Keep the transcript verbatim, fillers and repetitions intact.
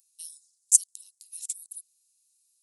said Buck after a quick